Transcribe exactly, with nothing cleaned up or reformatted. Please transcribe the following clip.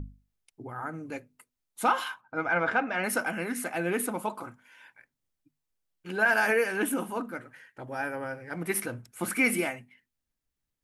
وعندك صح. انا انا بخمن، انا لسه انا لسه انا لسه بفكر. لا لا، انا لسه بفكر. طب يا عم تسلم، فوسكيز يعني.